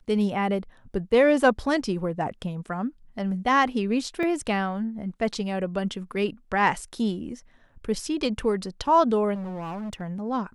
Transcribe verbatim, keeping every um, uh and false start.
Then he added, "But there is a plenty where that came from." And with that he reached for his gown, and fetching out a bunch of great brass keys, proceeded towards a tall door in the wall and turned the lock.